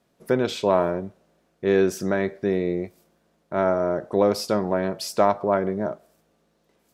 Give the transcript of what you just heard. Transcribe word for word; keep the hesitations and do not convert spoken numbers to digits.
finish line is make the uh, glowstone lamp stop lighting up.